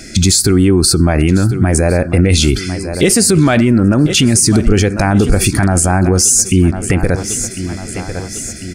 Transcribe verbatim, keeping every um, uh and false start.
destruiu o submarino, mas era emergir. Esse submarino não tinha sido projetado para ficar nas águas e temperaturas.